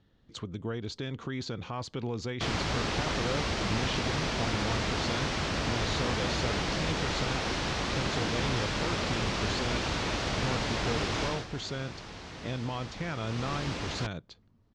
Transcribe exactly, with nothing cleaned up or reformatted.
with the greatest increase in hospitalizations per capita: Michigan, twenty-one percent, Minnesota, seventeen percent, Pennsylvania, thirteen percent, North Dakota, twelve percent, and Montana, nine percent.